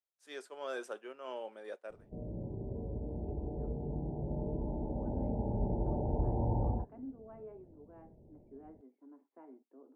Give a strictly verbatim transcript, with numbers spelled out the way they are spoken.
Sí, es como desayuno o media tarde. Qué lindo, Gil. Cuando decías que estamos en Vale, ¿no? Acá en Uruguay hay un lugar, una ciudad que se llama Salto,